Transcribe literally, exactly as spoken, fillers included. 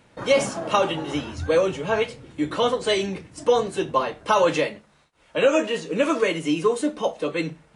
Yes, Powergen disease, where once you have it, you can't stop saying, sponsored by Powergen. Another, another rare disease also popped up in